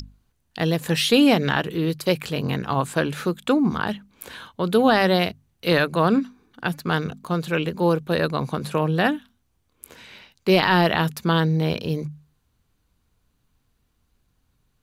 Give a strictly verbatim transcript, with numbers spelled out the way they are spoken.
eller försenar utvecklingen av följdsjukdomar. Och då är det ögon, att man kontroll- går på ögonkontroller. Det är att man inte